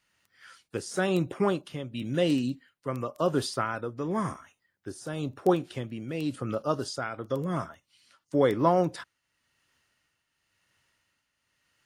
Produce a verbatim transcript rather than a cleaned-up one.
The same point can be made from the other side of the line. The same point can be made from the other side of the line. For a long time,